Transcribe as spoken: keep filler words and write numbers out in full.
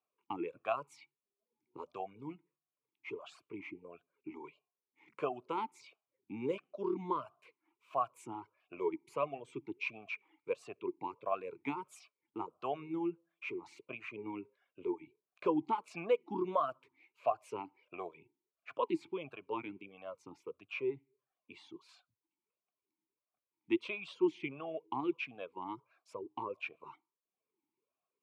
Alergați la Domnul și la sprijinul Lui. Căutați necurmat fața Lui. Psalmul o sută cinci, versetul patru. Alergați la Domnul și la sprijinul Lui. Căutați necurmat fața Lui. Și poate îți pui întrebarea în dimineața asta, de ce Iisus? De ce Iisus și nu altcineva sau altceva?